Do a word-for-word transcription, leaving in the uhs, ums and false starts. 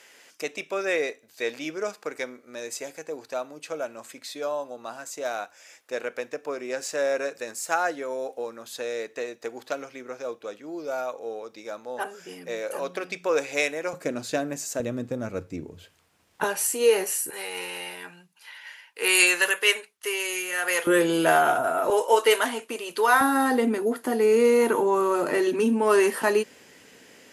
¿Qué tipo de, de libros? Porque me decías que te gustaba mucho la no ficción o más hacia, de repente podría ser de ensayo o no sé, ¿te, te gustan los libros de autoayuda o digamos también, eh, también. otro tipo de géneros que no sean necesariamente narrativos? Así es. Eh, eh, de repente, a ver, la, o, o temas espirituales, me gusta leer, o el mismo de Jalil